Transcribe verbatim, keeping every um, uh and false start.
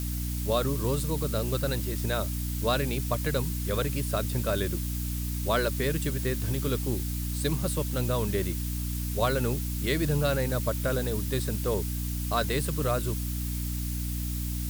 వారు రోజుకొక దొంగతనం చేసినా వారిని పట్టడం ఎవరికీ సాధ్యం కాలేదు. వాళ్ల పేరు చెబితే ధనికులకు సింహస్వప్నంగా ఉండేది. వాళ్లను ఏ విధంగానైనా పట్టాలనే ఉద్దేశంతో ఆ దేశపు రాజు